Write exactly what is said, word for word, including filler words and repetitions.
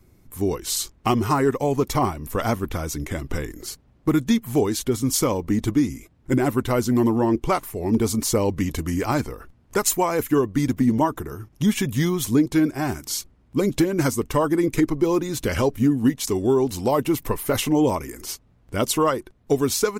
Voice. I'm hired all the time for advertising campaigns. But a deep voice doesn't sell B two B, and advertising on the wrong platform doesn't sell B two B either. That's why if you're a B two B marketer, you should use LinkedIn Ads. LinkedIn has the targeting capabilities to help you reach the world's largest professional audience. That's right. Over seventy